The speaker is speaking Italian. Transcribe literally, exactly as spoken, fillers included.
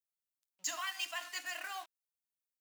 Giovanni parte per Roma.